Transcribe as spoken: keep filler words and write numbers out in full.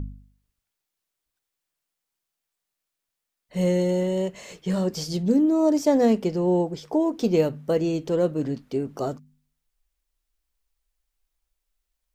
へえ、いや、私自分のあれじゃないけど、飛行機でやっぱりトラブルっていうか、